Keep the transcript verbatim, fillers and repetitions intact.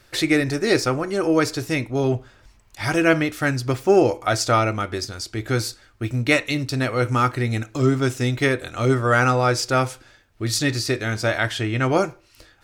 actually get into this, I want you always to think, well, how did I meet friends before I started my business? Because we can get into network marketing and overthink it and overanalyze stuff. We just need to sit there and say, actually, you know what?